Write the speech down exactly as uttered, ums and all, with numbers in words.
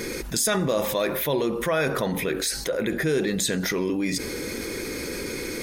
The Sandbar fight followed prior conflicts that had occurred in central Louisiana.